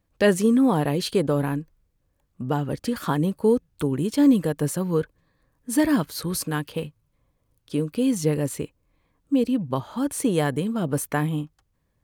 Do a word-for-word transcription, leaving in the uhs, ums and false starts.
تزئین و آرائش کے دوران باورچی خانے کو توڑے جانے کا تصور ذرا افسوسناک ہے، کیونکہ اس جگہ سے میری بہت سی یادیں وابستہ ہیں۔